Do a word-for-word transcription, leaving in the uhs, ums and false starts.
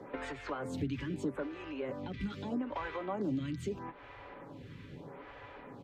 Accessoires für die ganze Familie ab nur einem Euro neunundneunzig.